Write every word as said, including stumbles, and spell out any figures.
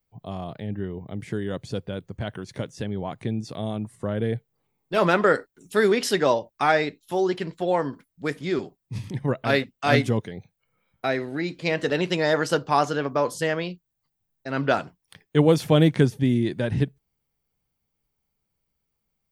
uh, Andrew, I'm sure you're upset that the Packers cut Sammy Watkins on Friday. No, remember three weeks ago, I fully conformed with you. right. I, I'm I, joking. I recanted anything I ever said positive about Sammy, and I'm done. It was funny because the that hit